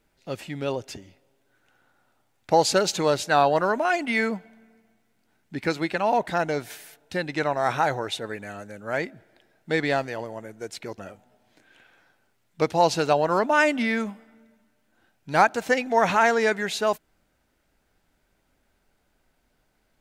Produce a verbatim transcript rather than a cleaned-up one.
of humility. Paul says to us, now I want to remind you, because we can all kind of tend to get on our high horse every now and then, right? Maybe I'm the only one that's guilty of. But Paul says, I want to remind you not to think more highly of yourself